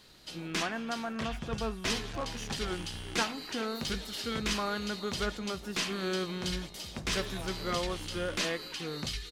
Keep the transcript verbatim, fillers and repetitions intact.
Meine Namen hast aber super gestöhnt. Danke. Bitte schön meine Bewertung lass dich geben. Ich hab die sogar aus der Ecke.